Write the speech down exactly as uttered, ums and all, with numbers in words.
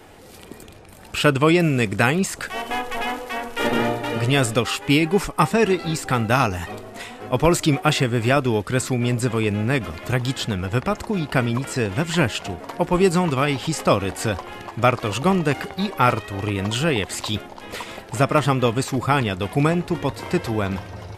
Przedwojenny Gdańsk, gniazdo szpiegów, afery i skandale. O polskim asie wywiadu okresu międzywojennego, tragicznym wypadku i kamienicy we Wrzeszczu opowiedzą dwaj historycy, Bartosz Gądek i Artur Jędrzejewski. Zapraszam do wysłuchania dokumentu pod tytułem